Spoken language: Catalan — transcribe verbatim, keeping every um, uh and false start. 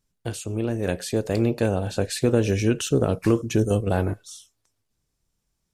Assumí la direcció tècnica de la secció de jujutsu del Club Judo Blanes.